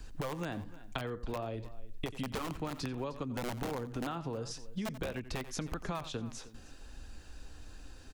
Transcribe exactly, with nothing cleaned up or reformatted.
Well then, I replied, if you don't want to welcome them aboard the Nautilus, you'd better take some precautions.